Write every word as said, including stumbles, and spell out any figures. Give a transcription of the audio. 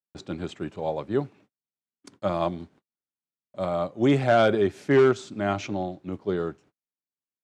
in history to all of you. Um, uh, we had a fierce national nuclear